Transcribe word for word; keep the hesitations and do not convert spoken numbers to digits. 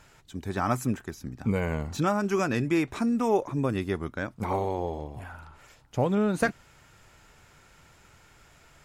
좀 되지 않았으면 좋겠습니다. 네. 지난 한 주간 엔비에이 판도 한번 얘기해 볼까요? 오. 저는 색